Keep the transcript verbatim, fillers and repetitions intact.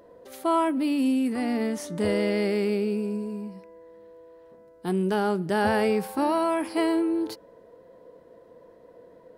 for me this day, and I'll die for him.